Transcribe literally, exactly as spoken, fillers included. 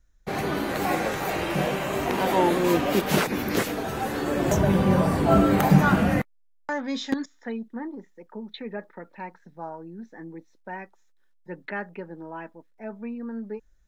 Our vision statement is a culture that protects, values, and respects the God-given life of every human being.